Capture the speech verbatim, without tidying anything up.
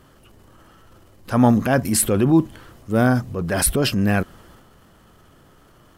تمام قد ایستاده بود و با دستاش نر